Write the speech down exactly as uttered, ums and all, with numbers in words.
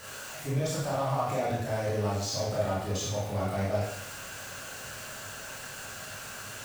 Ja myös tätä rahaa käytetään erilaisissa operaatioissa koko ajan.